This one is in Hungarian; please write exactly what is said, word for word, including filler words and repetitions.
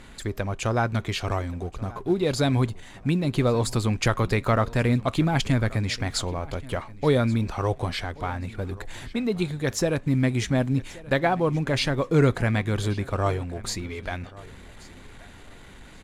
Vitem a családnak és a rajongóknak. Úgy érzem, hogy mindenkivel osztozunk Chakotay karakterén, aki más nyelveken is megszólaltatja. Olyan, mintha rokonságba állnék velük. Mindegyiküket szeretném megismerni, de Gábor munkássága örökre megőrződik a rajongók szívében.